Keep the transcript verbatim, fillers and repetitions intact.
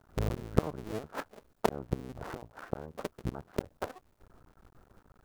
Rue Jean Rief, quinze mille cent cinq Massac